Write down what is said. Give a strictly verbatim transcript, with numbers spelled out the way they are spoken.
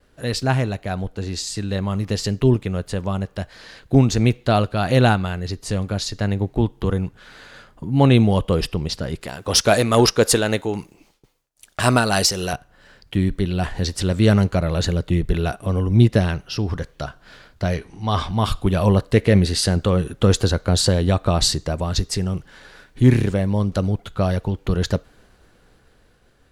edes lähelläkään, mutta siis silleen mä oon itse sen tulkinut, että se vaan, että kun se mitta alkaa elämään, niin sit se on myös sitä niin kuin kulttuurin monimuotoistumista ikään, koska en mä usko, että sillä niin kuin hämäläisellä tyypillä ja sitten sillä vianankarjalaisella tyypillä on ollut mitään suhdetta tai mah- mahkuja olla tekemisissään to- toistensa kanssa ja jakaa sitä, vaan sitten siinä on hirveän monta mutkaa ja kulttuurista